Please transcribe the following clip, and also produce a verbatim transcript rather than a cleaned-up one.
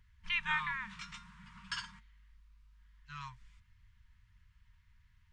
Cheeseburger! No.